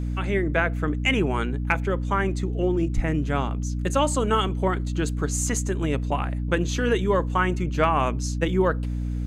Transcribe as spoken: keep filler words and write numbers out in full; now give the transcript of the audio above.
not hearing back from anyone after applying to only ten jobs. It's also not important to just persistently apply, but ensure that you are applying to jobs that you are